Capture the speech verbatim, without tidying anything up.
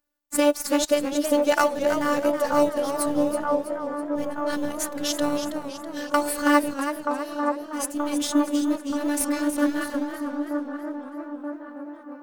Selbstverständlich sind wir auch in der Lage, traurig zu sein. Meine Mama ist gestorben. Auch fragen, was die Menschen mit Mamas Körper machen.